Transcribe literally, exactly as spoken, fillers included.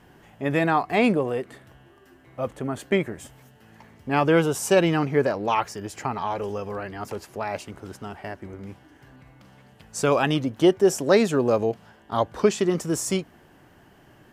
and then I'll angle it up to my speakers. Now there's a setting on here that locks it. It's trying to auto level right now, so it's flashing because it's not happy with me. So I need to get this laser level. I'll push it into the seat